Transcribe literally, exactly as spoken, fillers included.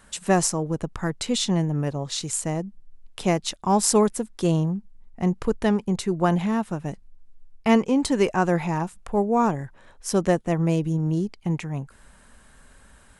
vessel with a partition in the middle, she said, catch all sorts of game, and put them into one half of it, and into the other half pour water, so that there may be meat and drink.